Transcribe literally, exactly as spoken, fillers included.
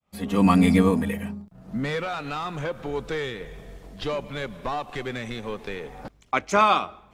जो मांगेंगे वो मिलेगा। मेरा नाम है पोते, जो अपने बाप के भी नहीं होते। अच्छा